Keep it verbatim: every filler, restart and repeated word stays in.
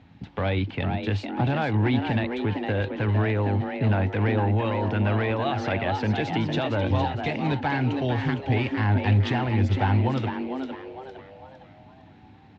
break and break just, and I don't know, reconnect with the, the real, you know, the real world and the real us, I guess, and just each other. Well, getting the band all happy and, and gelling as a band, one of the